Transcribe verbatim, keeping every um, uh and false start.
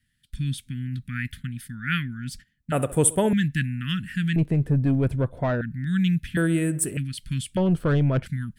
postponed by twenty-four hours. Now, the postponement did not have anything to do with required mourning periods. It was postponed for a much more